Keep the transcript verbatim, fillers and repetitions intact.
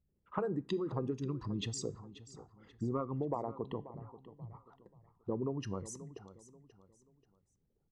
하는 느낌을 던져주는 분이셨어요. 음악은 뭐 말할 것도 없고 너무너무 좋아했습니다.